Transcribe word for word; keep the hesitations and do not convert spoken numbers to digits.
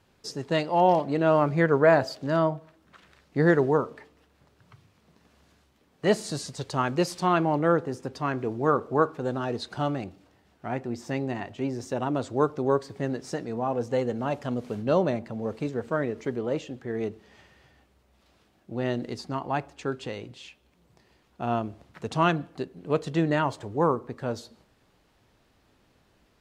They think, oh, you know, I'm here to rest. No, you're here to work. This is the time. This time on earth is the time to work. Work, for the night is coming. Right? We sing that. Jesus said, I must work the works of Him that sent me while it is day. The night cometh when no man can work. He's referring to the tribulation period when it's not like the church age. Um, the time, to, what to do now is to work, because